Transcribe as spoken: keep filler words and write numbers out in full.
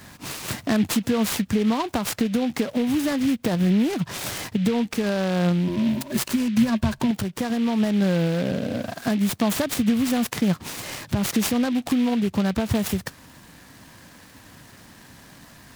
un petit peu en supplément, parce que donc on vous invite à venir. Donc euh, ce qui est bien par contre, et carrément même euh, indispensable, c'est de vous inscrire. Parce que si on a beaucoup de monde et qu'on n'a pas fait assez de